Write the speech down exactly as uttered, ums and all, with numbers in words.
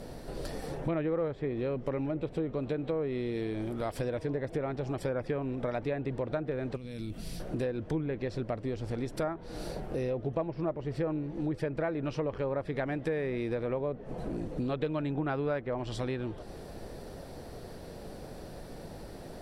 Bueno, yo creo que sí, yo por el momento estoy contento y la Federación de Castilla-La Mancha es una federación relativamente importante dentro del, del puzzle que es el Partido Socialista. Eh, ocupamos una posición muy central y no solo geográficamente, y desde luego no tengo ninguna duda de que vamos a salir